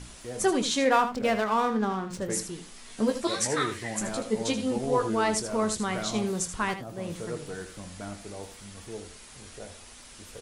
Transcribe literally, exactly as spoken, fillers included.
Yeah, so we sheered off together, arm in arm, so to speak. And with false confidence, I took the jigging port-wise course my shameless pilot laid for me.